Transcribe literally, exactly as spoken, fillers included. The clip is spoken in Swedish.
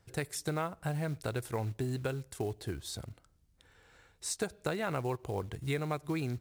Texterna är hämtade från Bibel tvåtusen. Stötta gärna vår podd genom att gå in